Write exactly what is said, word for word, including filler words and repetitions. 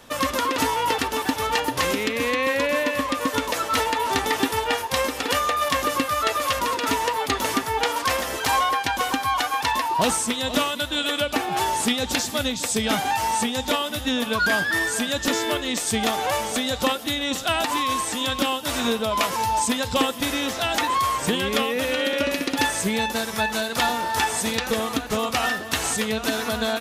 سیه جان دل ربا سیه چشمانش سیاه سیه جان دل ربا سیه چشمانش سیاه سیه قادرش عزیز سیه جان دل ربا سیه قادرش عزیز سیه جان دل ربا سیه نرم نرم سیه توم توم سیه نرم نرم